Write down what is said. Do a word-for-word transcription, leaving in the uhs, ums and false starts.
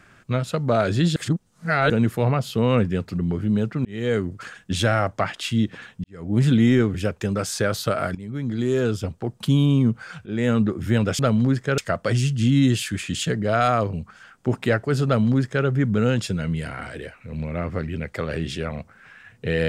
nessa base. E já dando informações dentro do movimento negro, já a partir de alguns livros, já tendo acesso à língua inglesa um pouquinho, lendo, vendo a da música, as capas de discos que chegavam, porque a coisa da música era vibrante na minha área. Eu morava ali naquela região é,